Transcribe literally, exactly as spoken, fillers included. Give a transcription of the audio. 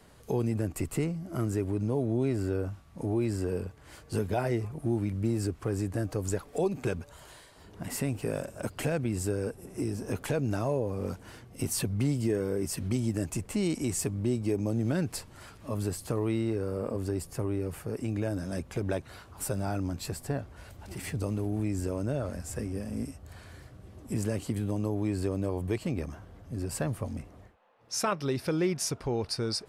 own identity, and they would know who is, uh, who is uh, the guy who will be the president of their own club. I think uh, a club is a, is a club now. Uh, it's a big, uh, it's a big identity. It's a big uh, monument of the story uh, of the history of uh, England. And like club like Arsenal, Manchester. But if you don't know who is the owner, I say uh, it's like if you don't know who is the owner of Buckingham. It's the same for me. Sadly for Leeds supporters,